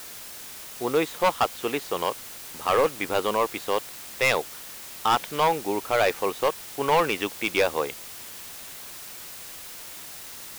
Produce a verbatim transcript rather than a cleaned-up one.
ঊনৈছশ সাতচল্লিছ চনত ভাৰত বিভাজনৰ পিছত তেওঁক আঠ নং গোৰ্খা ৰাইফলছত পুনৰ নিযুক্তি দিয়া হয়।